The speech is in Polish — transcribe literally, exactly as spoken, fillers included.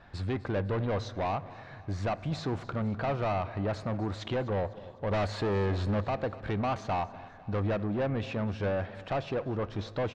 zwykle doniosła, z zapisów kronikarza jasnogórskiego oraz z notatek prymasa dowiadujemy się, że w czasie uroczystości